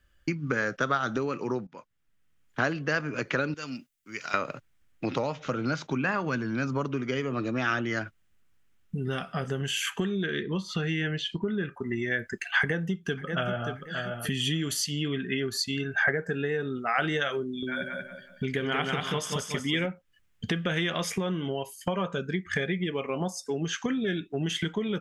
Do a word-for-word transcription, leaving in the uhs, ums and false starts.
ب تبع دول أوروبا، هل ده بيبقى الكلام ده م بيبقى متوفّر للناس كلّها والّا للناس برضه اللي جايبة مجاميع عالية؟ لأ، ده مش في كل بُص هي مش في كل الكليات، الحاجات دي بتبقى الحاجات دي بتبقى في الGUC والAUC الحاجات اللي هي العالية أو ال الجامعات الخاصة الكبيرة، بتبقى هي أصلًا موفّرة تدريب خارجي برّه مصر، ومش كل ال ومش لكل